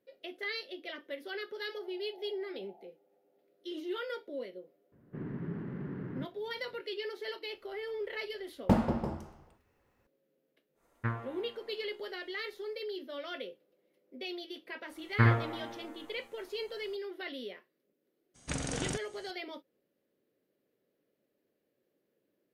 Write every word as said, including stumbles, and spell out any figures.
está en que las personas podamos vivir dignamente. Y yo no puedo. No puedo porque yo no sé lo que es coger un rayo de sol. Lo único que yo le puedo hablar son de mis dolores, de mi discapacidad, de mi ochenta y tres por ciento de minusvalía. Yo solo puedo demostrar.